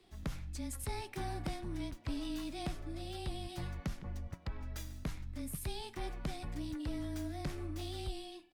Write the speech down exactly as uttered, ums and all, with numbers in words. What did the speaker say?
Just cycle them repeatedly. The secret between you and me.